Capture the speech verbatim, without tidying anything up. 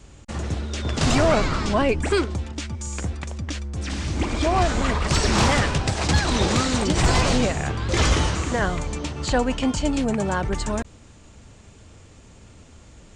You're quite... Hmm. You're like a snap. Disappear. Now, shall we continue in the laboratory?